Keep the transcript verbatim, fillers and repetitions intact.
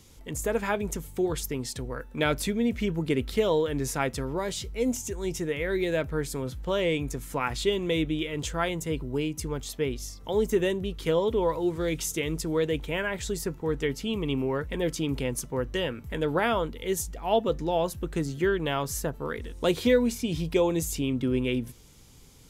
instead of having to force things to work. Now, too many people get a kill and decide to rush instantly to the area that person was playing to flash in maybe and try and take way too much space, only to then be killed or overextend to where they can't actually support their team anymore and their team can't support them. And the round is all but lost because you're now separated. Like here we see Hiko and his team doing a